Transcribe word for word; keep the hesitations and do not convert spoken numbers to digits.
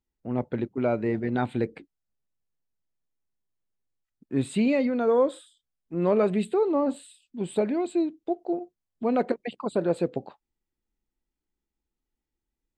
una película de Ben Affleck. Eh, sí, hay una dos. ¿No la has visto? No, es- pues salió hace poco. Bueno, acá en México salió hace poco.